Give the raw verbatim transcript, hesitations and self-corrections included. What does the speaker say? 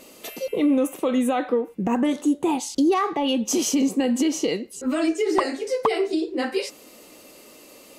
I mnóstwo lizaków. Bubble tea też. I ja daję dziesięć na dziesięć. Wolicie żelki czy pianki? Napisz.